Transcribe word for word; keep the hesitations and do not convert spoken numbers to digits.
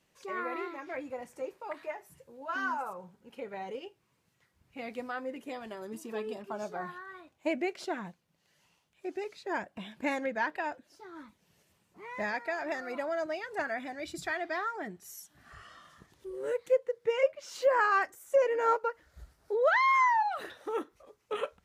Everybody, remember, you gotta stay focused. Whoa. Okay, ready? Here, give Mommy the camera now. Let me see if I can get in front of her. Hey, big shot. Hey, big shot. Henry, back up. Back up, Henry. You don't want to land on her, Henry. She's trying to balance. Look at the big shot sitting all by. Whoa!